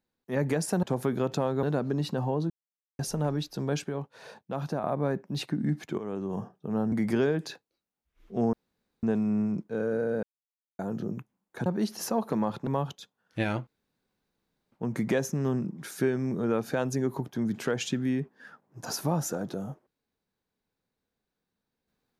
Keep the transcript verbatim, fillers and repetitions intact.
Ja, gestern Kartoffelgratin, da bin ich nach Hause. Gestern habe ich zum Beispiel auch nach der Arbeit nicht geübt oder so, sondern gegrillt und dann äh, ja, so habe ich das auch gemacht, gemacht. Ja. Und gegessen und Film oder Fernsehen geguckt, irgendwie Trash-T V. Und das war's, Alter.